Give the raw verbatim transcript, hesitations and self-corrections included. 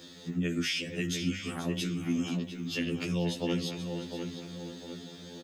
No shepherds who proud to read, Senegal's voice.